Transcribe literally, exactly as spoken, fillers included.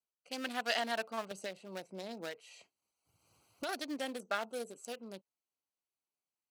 came and, have a, and had a conversation with me, which, well, it didn't end as badly as it certainly